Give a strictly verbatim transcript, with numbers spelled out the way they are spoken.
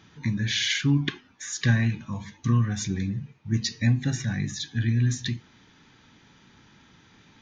in the shoot style of pro wrestling, which emphasized realistic